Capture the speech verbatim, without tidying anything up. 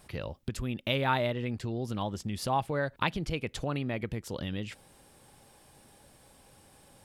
kill. Between A I editing tools and all this new software, I can take a twenty megapixel image